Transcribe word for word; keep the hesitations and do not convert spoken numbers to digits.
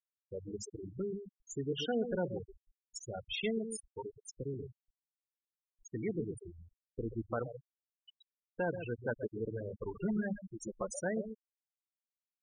Для стрельбы совершают работу, сообщает способ стрелять. Следовательно, прединформация, так же, как и дверная пружина, запасает